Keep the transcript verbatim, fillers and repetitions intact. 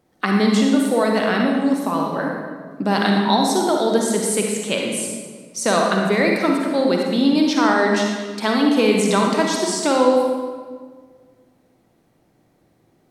I mentioned before that I'm a rule follower, but I'm also the oldest of six kids. So I'm very comfortable with being in charge, telling kids don't touch the stove,